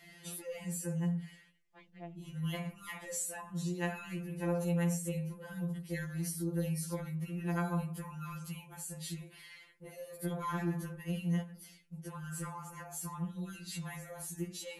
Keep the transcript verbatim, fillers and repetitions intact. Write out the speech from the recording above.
diferença, né? E não é minha questão de, ai, porque ela tem mais tempo, não, porque ela estuda em escola integral, então ela tem bastante é, trabalho também, né? Então as aulas dela são à noite, mas ela se dedica